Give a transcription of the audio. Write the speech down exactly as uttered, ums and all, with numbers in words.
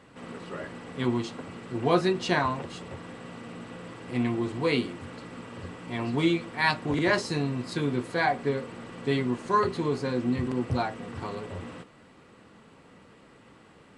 That's right. It was, it wasn't challenged, and it was waived. And we acquiescing to the fact that they refer to us as Negro, Black, and Colored.